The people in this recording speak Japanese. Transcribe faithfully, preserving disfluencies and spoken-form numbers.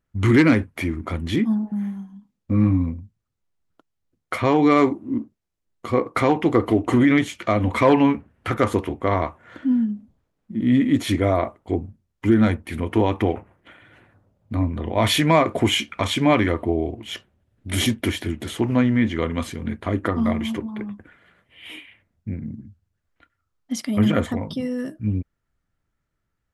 ぶれないっていう感じ。うん。うん。顔が、うか、顔とかこう首の位置、あの顔の高さとか、うん。い位置がこうぶれないっていうのと、あと、なんだろう、足ま、腰、足回りがこう、しずしっとしてるって、そんなイメージがありますよね。体幹あがある人って。あ、うん。確かになんか卓あれじゃないですか。球、うん。